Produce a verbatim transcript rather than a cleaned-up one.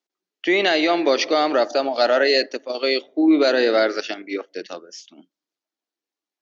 توی این ایام باشگاه هم رفتم و قراره یه اتفاقای خوبی برای ورزشم بیفته تابستون.